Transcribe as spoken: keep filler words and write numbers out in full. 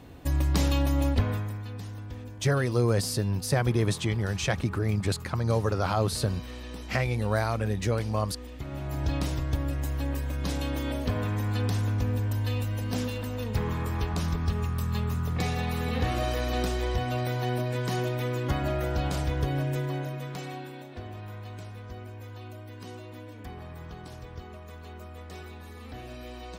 Jerry Lewis and Sammy Davis Junior and Shecky Green just coming over to the house and hanging around and enjoying Mom's.